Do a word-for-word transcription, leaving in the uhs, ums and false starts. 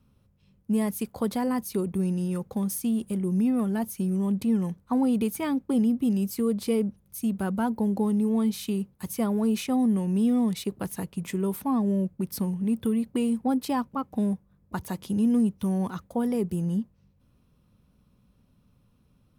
ni a ti kọjá láti ọ̀dọ̀ ènìyàn kan sí ẹlòmíràn láti ìrandíran. Àwọn èdè tí a ń pè ní Bìní tí ó jẹ́ ti bàbá gangan ni wọ́n ń ṣe àti àwọn iṣẹ́ ọnà mìíràn ṣe pàtàkì jùlọ fún àwọn òpìtàn nítorí pé wọ́n jẹ́ apá kan pàtàkì nínú ìtàn àkọọ́lẹ̀ Bìní.